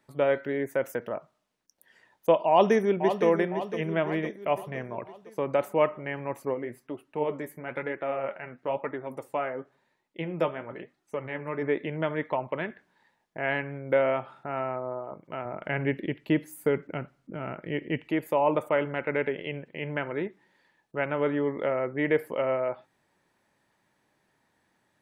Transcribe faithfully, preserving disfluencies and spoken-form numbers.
directories, et cetera. So all these will be all stored in in memory of name node. So that's what name node's role is, to store this metadata and properties of the file in the memory. So name node is a in-memory component, and uh, uh, uh, and it it keeps uh, uh, it, it keeps all the file metadata in in memory. Whenever you uh, read a uh,